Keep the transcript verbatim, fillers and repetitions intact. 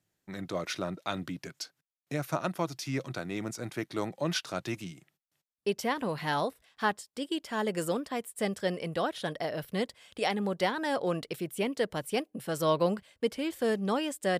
in Deutschland anbietet. Er verantwortet hier Unternehmensentwicklung und Strategie. Eterno Health hat digitale Gesundheitszentren in Deutschland eröffnet, die eine moderne und effiziente Patientenversorgung mithilfe neuester